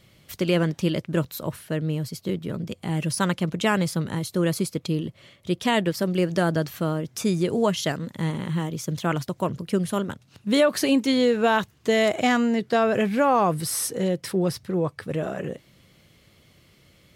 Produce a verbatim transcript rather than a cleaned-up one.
efterlevande till ett brottsoffer med oss i studion. Det är Rosanna Campogiani som är stora syster till Ricardo som blev dödad för tio år sedan eh, här i centrala Stockholm på Kungsholmen. Vi har också intervjuat eh, en utav R A Vs eh, två språkrör.